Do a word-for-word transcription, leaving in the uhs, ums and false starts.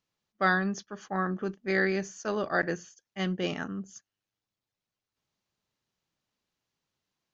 Barnes performed with various solo artists and bands.